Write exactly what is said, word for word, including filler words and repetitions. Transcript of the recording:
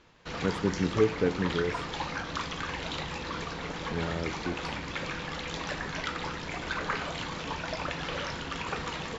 Jetzt mit mit Hochbetten und so. Ja, gut.